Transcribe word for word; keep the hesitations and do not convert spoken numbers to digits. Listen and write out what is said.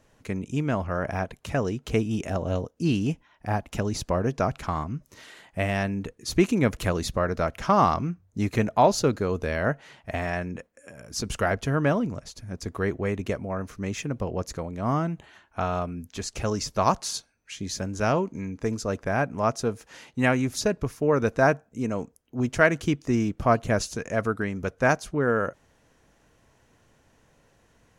You can email her at Kelly, K E L L E, at kelly sparta dot com. And speaking of kelly sparta dot com, you can also go there and uh, subscribe to her mailing list. That's a great way to get more information about what's going on. Um, just Kelly's thoughts she sends out and things like that. Lots of, you know, you've said before that that, you know, we try to keep the podcast evergreen, but that's where